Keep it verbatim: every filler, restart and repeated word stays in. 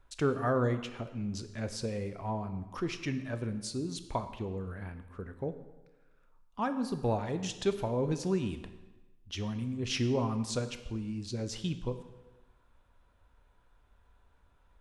Mister R H Hutton's essay on Christian Evidences, Popular and Critical, I was obliged to follow his lead, joining issue on such pleas as he put